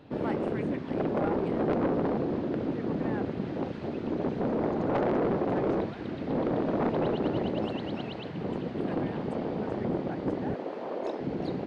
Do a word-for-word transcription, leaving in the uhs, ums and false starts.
like frequently. But yeah, people are gonna have